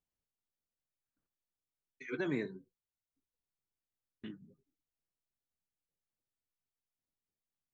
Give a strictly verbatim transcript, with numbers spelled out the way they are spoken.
Evde mi yedin? Hı.